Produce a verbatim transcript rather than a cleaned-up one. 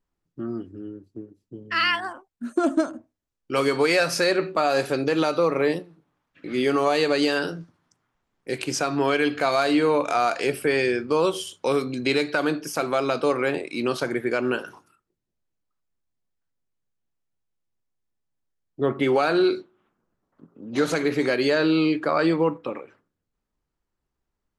Ah. Lo que voy a hacer para defender la torre y que yo no vaya para allá es quizás mover el caballo a F dos o directamente salvar la torre y no sacrificar nada. Porque igual yo sacrificaría el caballo por torre.